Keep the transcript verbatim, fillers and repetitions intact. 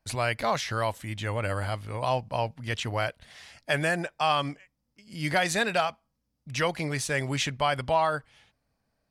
It's like, oh, sure, I'll feed you, whatever. Have I'll I'll get you wet. And then um, you guys ended up jokingly saying we should buy the bar.